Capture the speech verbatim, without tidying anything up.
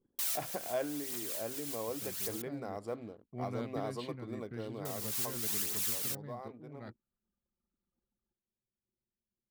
قال لي قال لي: "ما والدك كلمنا Assolutamente. عزمنا، Un عزمنا عزمنا bilancino di كلنا، كلنا precisione عدد صحابي materiale في del الشغل." فالموضوع comportamento عندنا م una